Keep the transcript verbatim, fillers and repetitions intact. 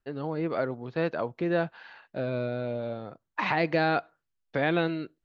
ان هو يبقى روبوتات او كده، آه، حاجة فعلا